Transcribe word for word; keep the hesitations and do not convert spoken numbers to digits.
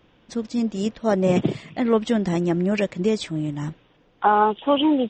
促进地拖呢，哎，罗不中他伢没有这肯定穷人啦。啊，促进的